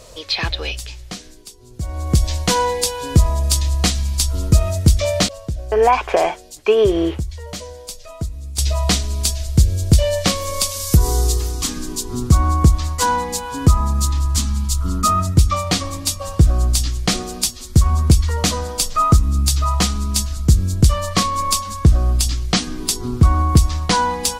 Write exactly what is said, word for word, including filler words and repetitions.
Chadwick. The letter D.